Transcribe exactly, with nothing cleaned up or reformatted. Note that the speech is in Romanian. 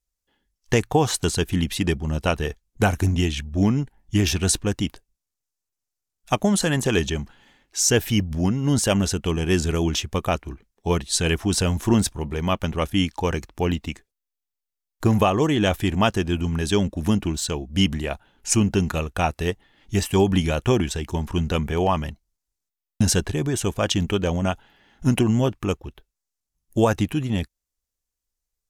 Te costă să fii lipsit de bunătate, dar când ești bun, ești răsplătit. Acum să ne înțelegem. Să fii bun nu înseamnă să tolerezi răul și păcatul, ori să refuzi să înfrunți problema pentru a fi corect politic. Când valorile afirmate de Dumnezeu în cuvântul Său, Biblia, sunt încălcate, este obligatoriu să-i confruntăm pe oameni. Însă trebuie să o faci întotdeauna într-un mod plăcut. O atitudine